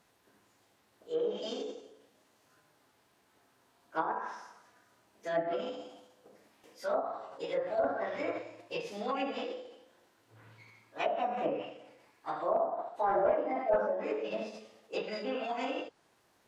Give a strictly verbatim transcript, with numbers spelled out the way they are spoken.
Inhale, cos, third way. So, the force வந்து it's moving in right hand side. அப்போ for vertical force வந்து it will be moving